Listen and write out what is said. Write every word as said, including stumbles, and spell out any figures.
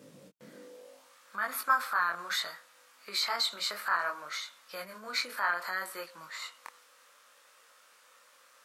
من اسمم فرموشه. ریشش میشه فراموش، یعنی موشی فراتر از یک موش.